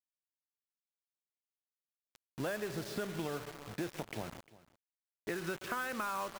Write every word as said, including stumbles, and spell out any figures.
Lent is a simpler discipline. It is a time out